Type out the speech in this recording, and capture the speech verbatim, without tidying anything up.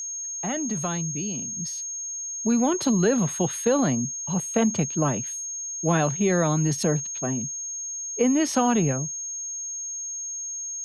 and divine beings. We want to live a fulfilling, authentic life while here on this earth plane. In this audio,